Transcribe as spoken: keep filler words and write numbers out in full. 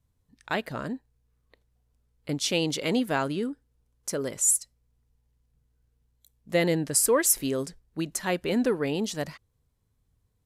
icon and change any value to list. Then in the source field, we'd type in the range that